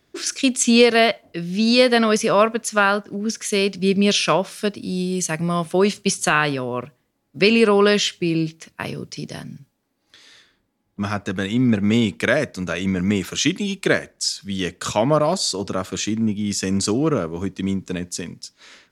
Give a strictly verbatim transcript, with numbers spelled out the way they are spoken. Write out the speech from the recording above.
skizzieren, wie dann unsere Arbeitswelt aussieht, wie wir arbeiten in, sagen wir, fünf bis zehn Jahren. Welche Rolle spielt I O T dann? Man hat eben immer mehr Geräte und auch immer mehr verschiedene Geräte, wie Kameras oder auch verschiedene Sensoren, die heute im Internet sind.